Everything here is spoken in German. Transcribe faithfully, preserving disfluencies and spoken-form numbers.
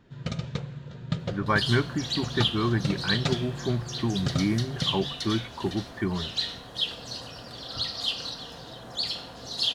Soweit möglich sucht der Bürger die Einberufung zu umgehen, auch durch Korruption.